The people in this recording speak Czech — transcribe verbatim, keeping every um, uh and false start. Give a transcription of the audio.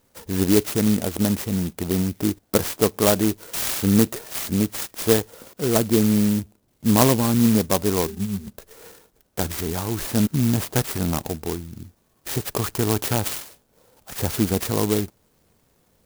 zvětšený a zmenšený kvinty, prstoklady, smyk, smyčce, ladění. Malování mě bavilo víc, takže já už jsem nestačil na obojí. Všecko chtělo čas a času začalo být